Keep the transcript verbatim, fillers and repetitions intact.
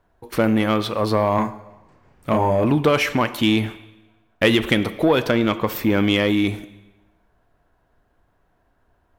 venni, az, az a, a Ludas Matyi, egyébként a Koltainak a filmjei,